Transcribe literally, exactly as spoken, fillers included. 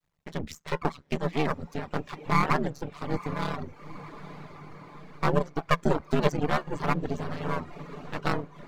좀 비슷할 것 같기도 해요. 약간 나라는 좀 다르지만 아무래도 똑같은 업종에서 일하는 사람들이잖아요. 약간